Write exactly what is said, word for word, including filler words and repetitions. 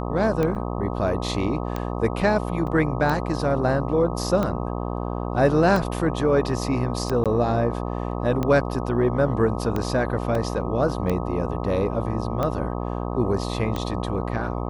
"Rather," replied she, "the calf you bring back is our landlord's son." I laughed for joy to see him still alive, and wept at the remembrance of the sacrifice that was made the other day of his mother, who was changed into a cow.